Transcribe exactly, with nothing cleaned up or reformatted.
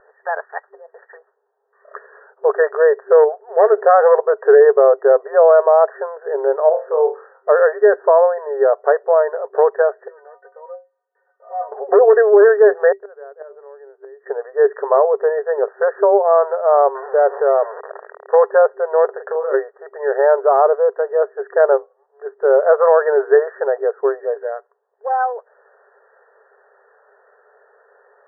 that affect the industry. Okay, great. So I want to talk a little bit today about uh, B L M auctions, and then also, are, are you guys following the uh, pipeline uh, protest in North Dakota? Uh, what, what, are, what are you guys making of that as an organization? Have you guys come out with anything official on um, that um, protest in North Dakota? Are you keeping your hands out of it, I guess? Just kind of, just uh, as an organization, I guess, where are you guys at? Well,